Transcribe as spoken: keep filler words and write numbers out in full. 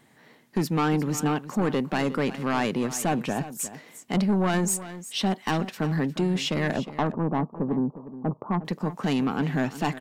whose mind was not courted by a great variety of subjects, and who was shut out from her due share of outward activity and practical claim on her affection.